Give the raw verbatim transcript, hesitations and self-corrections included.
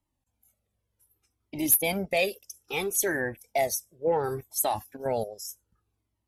It is then baked and served as warm soft rolls.